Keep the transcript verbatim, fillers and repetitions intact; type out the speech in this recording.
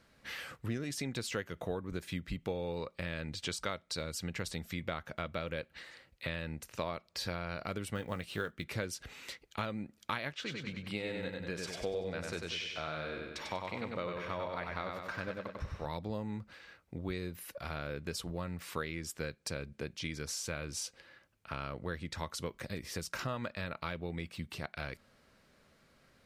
really seemed to strike a chord with a few people, and just got uh, some interesting feedback about it, and thought uh, others might want to hear it, because um, I actually begin this whole message uh, talking about how I have kind of a problem with uh, this one phrase that uh, that Jesus says, uh, where he talks about, he says, "Come and I will make you ca- uh,